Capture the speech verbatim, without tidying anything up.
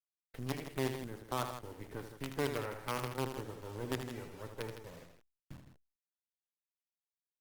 Communication is possible because speakers are accountable for the validity of what they say.